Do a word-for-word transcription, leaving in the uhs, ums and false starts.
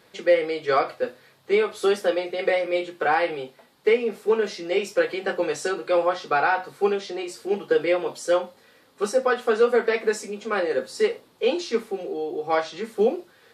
B R M A de Octa, tem opções também, tem B R M A de Prime, tem funil chinês para quem está começando, que é um host barato, funil chinês fundo também é uma opção. Você pode fazer overpack da seguinte maneira, você enche o, fumo, o host de fumo,